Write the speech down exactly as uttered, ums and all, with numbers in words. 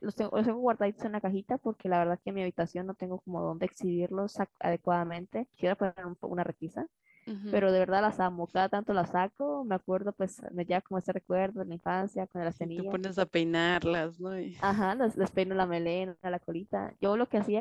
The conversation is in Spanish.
los tengo, los tengo guardaditos en la cajita porque la verdad que en mi habitación no tengo como dónde exhibirlos adecuadamente. Quiero poner un, una repisa, uh-huh. pero de verdad las amo. Cada tanto las saco, me acuerdo, pues, me lleva como ese recuerdo de la infancia, cuando las tenía. Te pones a peinarlas, ¿no? Y... Ajá, les, les peino la melena, la colita. Yo lo que hacía